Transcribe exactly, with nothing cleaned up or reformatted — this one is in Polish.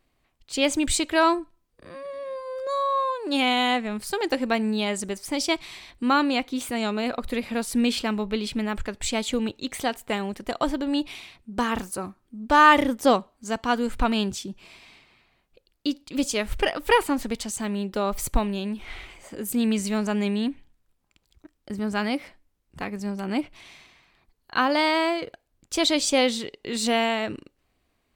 Czy jest mi przykro? No, nie wiem. W sumie to chyba niezbyt. W sensie mam jakichś znajomych, o których rozmyślam, bo byliśmy na przykład przyjaciółmi x lat temu. To te osoby mi bardzo, bardzo zapadły w pamięci. I wiecie, wracam sobie czasami do wspomnień z nimi związanymi. Związanych? Tak, związanych. Ale cieszę się, że